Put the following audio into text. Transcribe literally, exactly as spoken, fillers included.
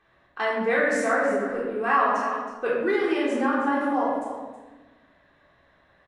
I'm very sorry to put you out, but really it is not my fault.